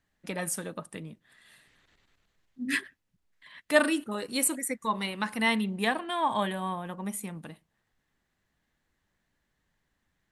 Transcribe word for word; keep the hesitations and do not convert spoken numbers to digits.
que era el suelo costeño. Qué rico. ¿Y eso qué se come? ¿Más que nada en invierno o lo, lo comes siempre?